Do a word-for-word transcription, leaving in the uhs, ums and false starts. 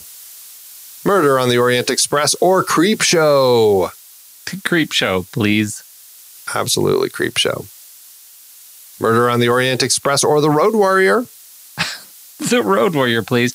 Murder on the Orient Express or Creep Show? Creep Show, please. Absolutely, Creep Show. Murder on the Orient Express or The Road Warrior? The Road Warrior, please.